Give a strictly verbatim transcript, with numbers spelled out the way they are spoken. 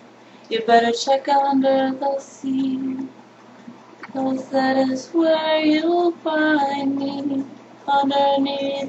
You better check under the sea, 'cause that is where you'll find me, underneath